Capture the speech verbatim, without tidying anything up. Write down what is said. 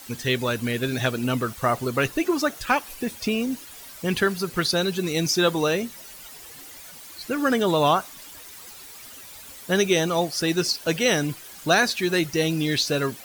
the table I'd made. I didn't have it numbered properly, but I think it was like top fifteen in terms of percentage in the N C double A. So they're running a lot. And again, I'll say this again, last year they dang near set a